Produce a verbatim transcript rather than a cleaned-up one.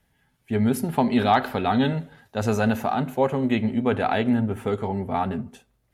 Wir müssen vom Irak verlangen, dass er seine Verantwortung gegenüber der eigenen Bevölkerung wahrnimmt.